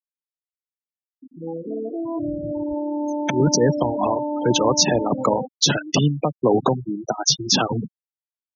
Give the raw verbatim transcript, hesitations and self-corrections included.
表姐放學去咗赤鱲角長天北路公園打韆鞦